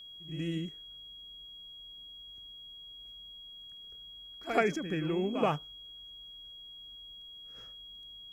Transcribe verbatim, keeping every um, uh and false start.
ดีใครจะไปรู้วะ